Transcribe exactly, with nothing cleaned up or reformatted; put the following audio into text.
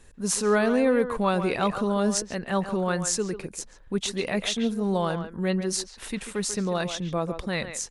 The cerealia require the alkalis and alkaline silicates, which the action of the lime renders fit for assimilation by the plants.